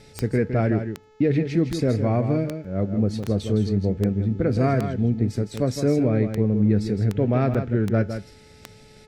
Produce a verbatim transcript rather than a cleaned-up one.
secretário, e a gente observava algumas situações envolvendo os empresários, muita insatisfação, a economia sendo retomada, a prioridade